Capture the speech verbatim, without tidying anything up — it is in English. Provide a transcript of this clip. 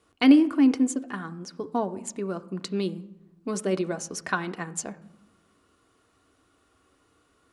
"Any acquaintance of Anne's will always be welcome to me," was Lady Russell's kind answer.